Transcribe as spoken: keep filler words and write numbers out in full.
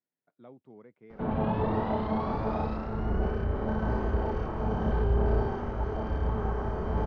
l'autore che era